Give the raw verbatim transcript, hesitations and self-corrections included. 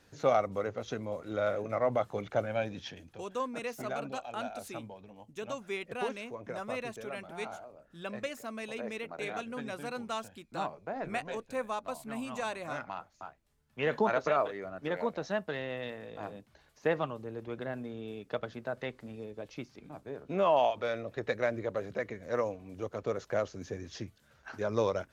Arbore facemmo la- una roba col Carnevale di cento, ਉਦੋਂ ਮੇਰੇ ਸਬਰ affilando ਦਾ ਅੰਤ al ਸੀ Sambodromo, ਜਦੋਂ no? E ਵੇਟਰਾਂ poi ci ਨੇ fu anche la ਨਵੇਂ partita della ਰੈਸਟੋਰੈਂਟ ਵਿੱਚ ma- ਲੰਬੇ ecco, ਸਮੇਂ ਲਈ ਮੇਰੇ ecco, ਟੇਬਲ ਨੂੰ magari, ਨਜ਼ਰਅੰਦਾਜ਼ per ਕੀਤਾ No, bello, ਮੈਂ bello. ਉੱਥੇ ਵਾਪਸ No, ਨਹੀਂ no, ਜਾ ਰਿਹਾ ma sai. Mi racconta Era bravo sempre, Ivan a mi racconta giocare. sempre Ah. eh, Stefano delle tue grandi capacità tecniche calcistiche. Ah, vero. No, beh, no, che te grandi capacità, che ero un giocatore scarso di Serie C di allora.